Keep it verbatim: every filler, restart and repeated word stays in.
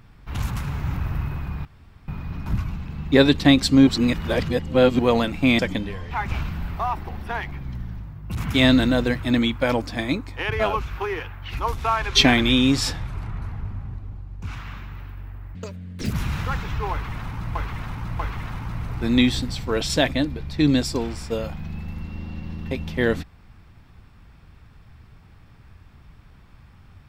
The other tank's moves will enhance secondary. Target. Hostile tank. Again, another enemy battle tank. Area uh, looks cleared. No sign of Chinese. Strike destroyed. Fight. Fight. The nuisance for a second, but two missiles uh, take care of.